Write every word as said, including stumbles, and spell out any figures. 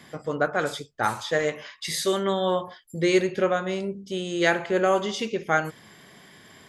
affondata la città, cioè ci sono dei ritrovamenti archeologici che fanno